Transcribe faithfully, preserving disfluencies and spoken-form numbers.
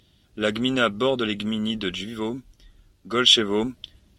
La gmina borde les gminy de Dziwisz, Golczewo,